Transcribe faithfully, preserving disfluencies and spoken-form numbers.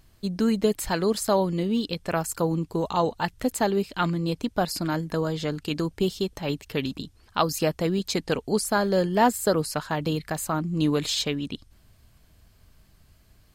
دوی د څلور سوه نوي اعتراض کوونکو او اته څلوېښت امنیتي پرسونل د وژل کېدو پیښې تایید کړې دي او زیاتوي چې تر اوسه له لس زرو څخه ډېر کسان نیول شوي دي.